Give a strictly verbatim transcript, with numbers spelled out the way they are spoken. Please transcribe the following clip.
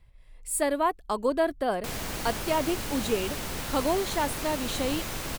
सर्वात अगोदर तर, अत्याधिक उजेड खगोलशास्त्राविषयी